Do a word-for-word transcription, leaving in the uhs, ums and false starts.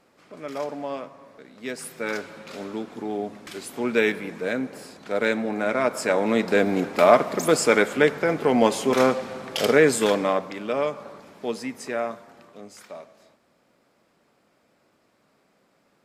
Până la urmă, este un lucru destul de evident că remunerația unui demnitar trebuie să reflecte într-o măsură rezonabilă poziția în stat.